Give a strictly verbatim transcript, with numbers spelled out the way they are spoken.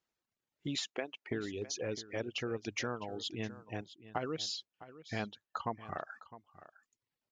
He spent periods as editor of the journals in an "Iris" and "Comhar".